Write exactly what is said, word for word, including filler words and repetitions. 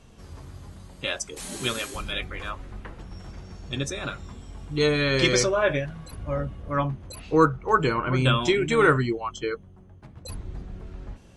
Yeah, that's good. We only have one medic right now. And it's Anna. Yay. Keep us alive, Anna. Or or um or or don't. I or mean don't. do do whatever you want to.